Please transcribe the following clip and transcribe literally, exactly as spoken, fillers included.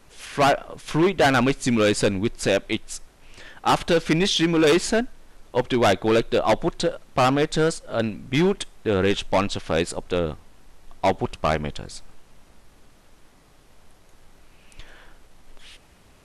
fluid dynamic simulation with S A F X. After finished simulation of the device, collect the output parameters and build the response phase of the output parameters.